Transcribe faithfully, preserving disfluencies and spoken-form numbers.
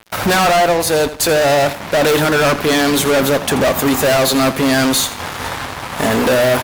Now it idles at uh, about eight hundred R P Ms, revs up to about three thousand R P Ms, and uh,